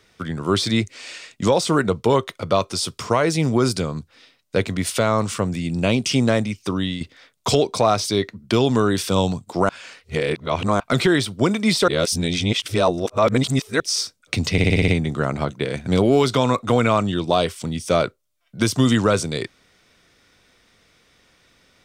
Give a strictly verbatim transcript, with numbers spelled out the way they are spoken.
University. You've also written a book about the surprising wisdom that can be found from the nineteen ninety-three cult classic Bill Murray film, Ground. I'm curious, when did you start contained in Groundhog Day? I mean, what was going going on in your life when you thought this movie resonates?